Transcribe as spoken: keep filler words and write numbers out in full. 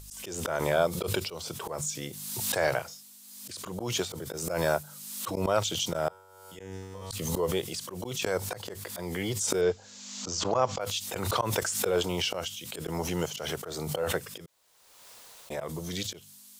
Wszystkie zdania dotyczą sytuacji teraz. I spróbujcie sobie te zdania tłumaczyć na język polski w głowie i spróbujcie, tak jak Anglicy, złapać ten kontekst teraźniejszości, kiedy mówimy w czasie present perfect, kiedy albo widzicie